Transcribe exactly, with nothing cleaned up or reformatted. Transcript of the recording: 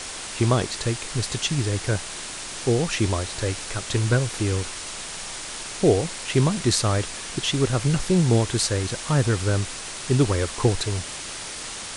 She might take Mister Cheesacre, or she might take Captain Bellfield, or she might decide that she would have nothing more to say to either of them in the way of courting.